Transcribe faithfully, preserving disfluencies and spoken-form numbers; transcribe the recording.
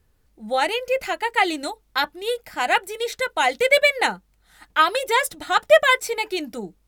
Warranty থাকাকালীনও আপনি এই খারাপ জিনিসটা পাল্টে দেবেন না? আমি জাস্ট ভাবতে পারছি না কিন্তু!